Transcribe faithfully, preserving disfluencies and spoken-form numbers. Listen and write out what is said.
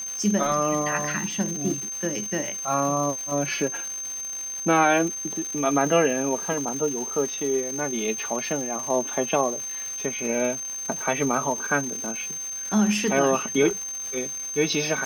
基本就是打卡圣地。嗯、对对啊啊是，那蛮蛮多人，我看着蛮多游客去那里朝圣，然后拍照的，确实还还是蛮好看的当时。嗯，是的。还有尤对，尤其是还。